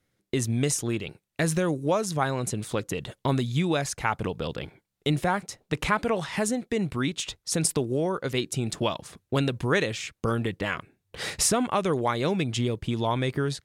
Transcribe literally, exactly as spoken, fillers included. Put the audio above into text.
is misleading, as there was violence inflicted on the U S Capitol building. In fact, the Capitol hasn't been breached since the War of eighteen twelve, when the British burned it down. Some other Wyoming G O P lawmakers